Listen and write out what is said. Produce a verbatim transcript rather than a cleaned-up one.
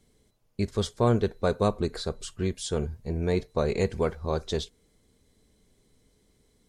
It was funded by public subscription and made by Edward Hodges.